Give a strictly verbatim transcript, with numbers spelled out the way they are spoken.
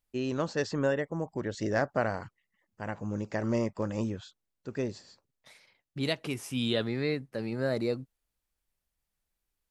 Y no sé si me daría como curiosidad para, para comunicarme con ellos. ¿Tú qué dices? Mira que sí, a mí me, también me daría